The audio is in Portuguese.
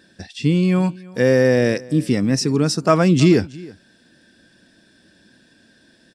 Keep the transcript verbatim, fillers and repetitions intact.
certinho, é, enfim, a minha segurança estava em dia.